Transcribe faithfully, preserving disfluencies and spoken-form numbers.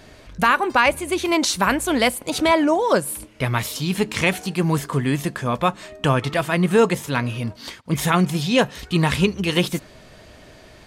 Warum beißt sie sich in den Schwanz und lässt nicht mehr los? Der massive, kräftige, muskulöse Körper deutet auf eine Würgeslange hin. Und schauen Sie hier, die nach hinten gerichtete...